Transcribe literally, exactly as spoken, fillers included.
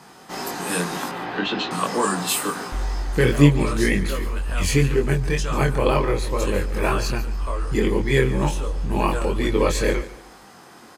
Perdimos Greenfield y simplemente no hay palabras para la esperanza y el gobierno no ha podido hacer